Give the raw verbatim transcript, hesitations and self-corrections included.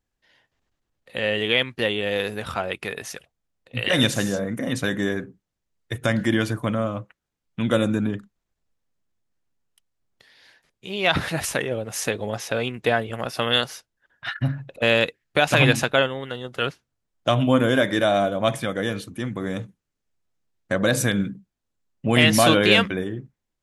El gameplay eh, deja de qué decir. ¿En qué año salió? Es... ¿En qué año salió que es tan querido ese juego? No, nunca lo entendí. Y ahora salió, no sé, como hace veinte años más o menos. Eh, pasa que le Tan, sacaron una y otra vez. tan bueno era que era lo máximo que había en su tiempo que me parece muy En su malo el tiempo, gameplay.